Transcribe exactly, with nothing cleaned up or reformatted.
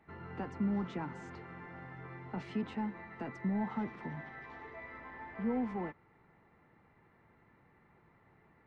that's more just. A future that's more hopeful. Your voice.